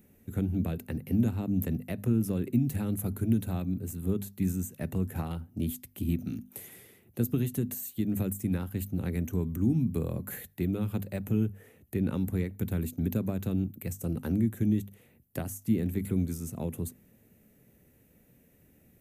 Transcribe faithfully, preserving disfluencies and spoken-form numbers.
Wir könnten bald ein Ende haben, denn Apple soll intern verkündet haben, es wird dieses Apple Car nicht geben. Das berichtet jedenfalls die Nachrichtenagentur Bloomberg. Demnach hat Apple den am Projekt beteiligten Mitarbeitern gestern angekündigt, dass die Entwicklung dieses Autos